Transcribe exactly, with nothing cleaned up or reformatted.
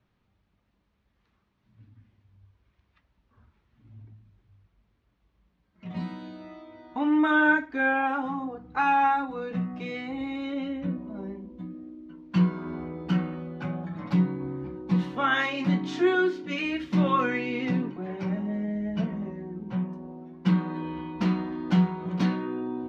Oh my girl, what I would have given to find the truth before you went.